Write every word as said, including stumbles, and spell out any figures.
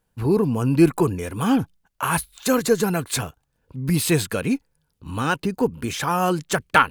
भुर मन्दिरको निर्माण आश्चर्यजनक छ, विशेष गरी माथिको विशाल चट्टान।